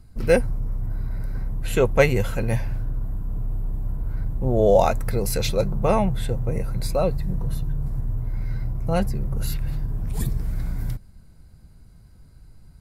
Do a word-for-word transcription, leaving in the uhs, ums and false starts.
Да? Все, поехали. Во, открылся шлагбаум. Все, поехали. Слава тебе, Господи. Слава тебе, Господи.